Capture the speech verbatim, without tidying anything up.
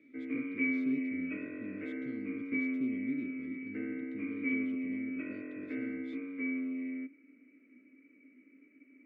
instructed to say to him that he must come with his team immediately in order to convey Joseph and Oliver back to his house.